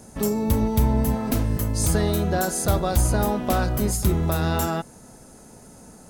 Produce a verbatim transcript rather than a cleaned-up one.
Tu, sem da salvação participar.